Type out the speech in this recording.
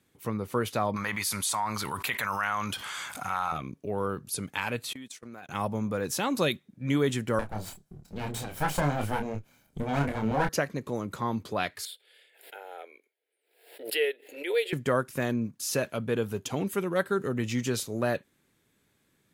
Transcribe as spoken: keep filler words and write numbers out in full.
from the first album, maybe some songs that were kicking around, um, or some attitudes from that album. But it sounds like New Age of Darkness, yeah, the first one was written, you wanted to go more technical and complex. Um, did New Age of Dark then set a bit of the tone for the record, or did you just let